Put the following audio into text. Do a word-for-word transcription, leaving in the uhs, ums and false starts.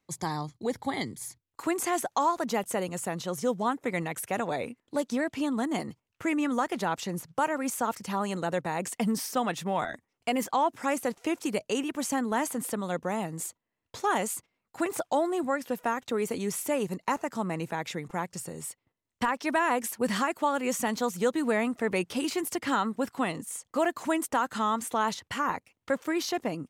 style with Quince. Quince has all the jet-setting essentials you'll want for your next getaway, like European linen, premium luggage options, buttery soft Italian leather bags, and so much more. And is all priced at fifty to eighty percent less than similar brands. Plus, Quince only works with factories that use safe and ethical manufacturing practices. Pack your bags with high-quality essentials you'll be wearing for vacations to come with Quince. Go to quince.com slash pack for free shipping